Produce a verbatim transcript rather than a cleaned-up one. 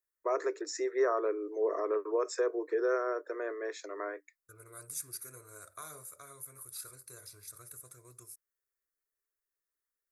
ابعت لك السي في على المو... على الواتساب وكده. تمام ماشي انا معاك. طب انا ما عنديش مشكله، انا اعرف اعرف انا كنت اشتغلت عشان اشتغلت فتره برضه